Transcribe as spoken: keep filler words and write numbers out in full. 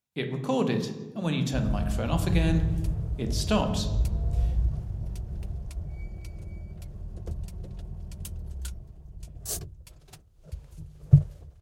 it recorded, and when you turn the microphone off again, it stopped.